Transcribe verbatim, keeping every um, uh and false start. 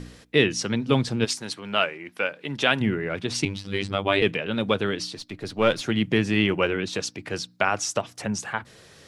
is. I mean, long-term listeners will know that in January, I just seem to lose my way a bit. I don't know whether it's just because work's really busy or whether it's just because bad stuff tends to happen